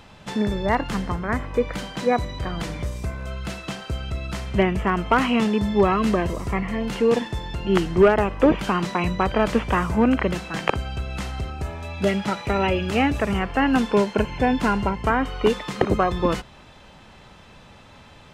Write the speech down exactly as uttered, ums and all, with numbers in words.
miliar kantong plastik setiap tahunnya. Dan sampah yang dibuang baru akan hancur di dua ratus sampai empat ratus tahun ke depan. Dan fakta lainnya, ternyata enam puluh persen sampah plastik berupa botol